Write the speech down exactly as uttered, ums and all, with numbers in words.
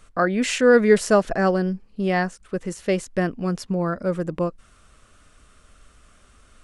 "Are you sure of yourself, Ellen?" he asked, with his face bent once more over the book.